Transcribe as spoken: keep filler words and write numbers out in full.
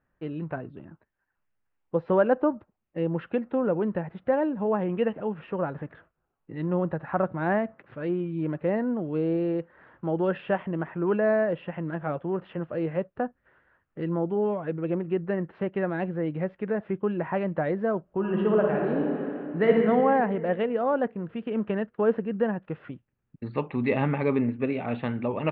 اللي انت عايزه يعني. بص هو اللابتوب آه، مشكلته لو انت هتشتغل هو هينجدك قوي في الشغل على فكره، لانه انت هتتحرك معاك في اي مكان، وموضوع الشحن محلوله، الشاحن معاك على طول تشحنه في اي حته. الموضوع بيبقى جميل جدا، انت شايف كده معاك زي جهاز كده فيه كل حاجه انت عايزها وكل شغلك عليه. زائد ان هو هيبقى غالي اه، لكن فيه امكانيات كويسه جدا هتكفيه. بالظبط، ودي اهم حاجه بالنسبه لي، عشان لو انا